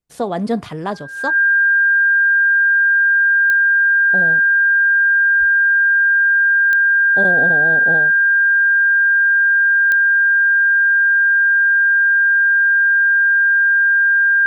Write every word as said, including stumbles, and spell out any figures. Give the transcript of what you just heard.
완전 달라졌어? 어, 어, 어, 어, 어.